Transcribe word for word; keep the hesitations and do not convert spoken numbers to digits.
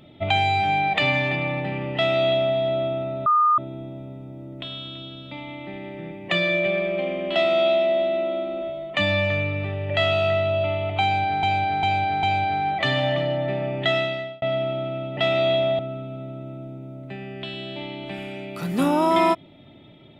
この